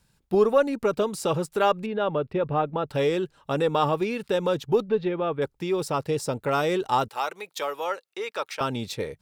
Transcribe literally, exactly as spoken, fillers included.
પૂર્વની પ્રથમ સહસ્ત્રાબ્દિના મધ્યભાગમાં થયેલ અને મહાવીર તેમજ બુદ્ધ જેવા વ્યક્તિઓ સાથે સંકળાયેલ આ ધાર્મિક ચળવળ એ કક્ષાની છે.